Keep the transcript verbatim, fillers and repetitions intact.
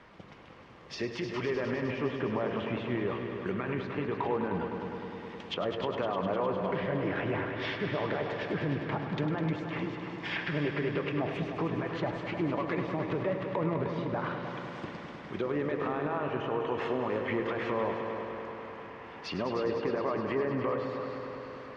Ces types voulaient la même chose que moi, j'en suis sûr. Le manuscrit de Cronen. J'arrive trop tard, malheureusement. Je n'ai rien. Je regrette. Je n'ai pas de manuscrit. Je n'ai que les documents fiscaux de Mathias et une reconnaissance de dette au nom de Sibar. Vous devriez mettre un linge sur votre front et appuyer très fort. Sinon, vous risquez d'avoir une vilaine bosse.